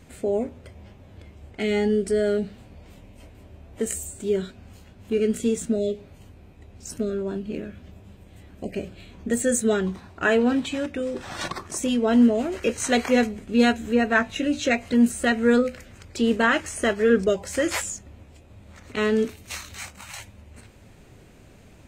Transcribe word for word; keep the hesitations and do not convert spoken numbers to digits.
fourth, and uh, this, yeah, you can see small small one here. Okay, this is one. I want you to see one more. It's like we have we have we have actually checked in several tea bags, several boxes, and